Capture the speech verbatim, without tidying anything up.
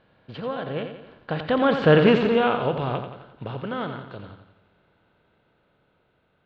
ᱡᱟᱣᱟ ᱨᱮ customer service ᱨᱮᱭᱟᱜ ᱚᱵᱷᱟᱵ ᱵᱷᱟᱵᱽᱱᱟ ᱟᱱᱟᱜ ᱠᱟᱱᱟ।